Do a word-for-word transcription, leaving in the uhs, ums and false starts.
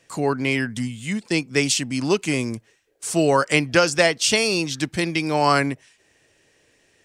coordinator do you think they should be looking for? And does that change depending on